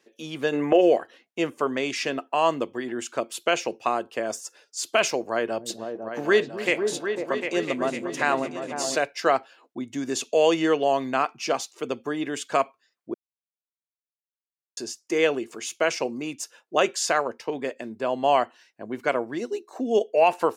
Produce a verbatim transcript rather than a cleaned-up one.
even more information on the Breeders' Cup, special podcasts, special write-ups, right, right, grid right, picks right, right, from right, In the Money right, talent, right, et cetera. We do this all year long, not just for the Breeders' Cup. This daily for special meets like Saratoga and Del Mar, and we've got a really cool offer